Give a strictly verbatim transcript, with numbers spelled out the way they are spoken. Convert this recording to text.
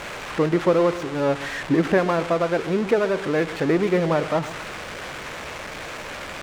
Twenty four hours lift है हमारे पास। अगर इनके अगर लाइट चले भी गए हमारे पास